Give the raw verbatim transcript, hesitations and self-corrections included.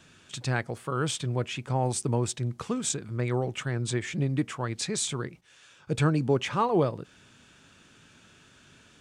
to tackle first in what she calls the most inclusive mayoral transition in Detroit's history. Attorney Butch Hallowell